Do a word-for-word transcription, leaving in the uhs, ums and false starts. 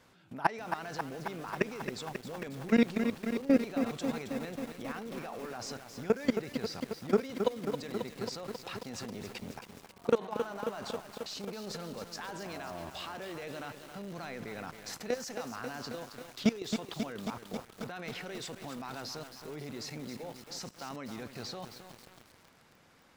나이가 많아져 몸이 마르게 되죠. 몸에 물기, 음기가 부족하게 되면 양기가 올라서 열을 일으켜서 열이 또 문제를 일으켜서 파킨슨을 일으킵니다. 그리고 또 하나 남았죠. 신경스러운 거, 짜증이나 화를 내거나 흥분하게 되거나 스트레스가 많아져도 기의 소통을 막고 그 다음에 혈의 소통을 막아서 의혈이 생기고 습담을 일으켜서